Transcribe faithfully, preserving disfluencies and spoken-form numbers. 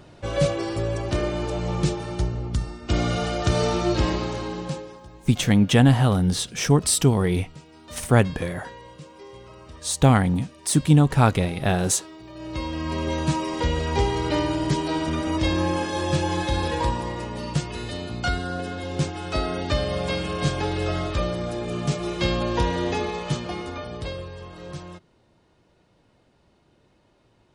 Featuring Jenna Helens' short story, Threadbare. Starring Tsukino Kage as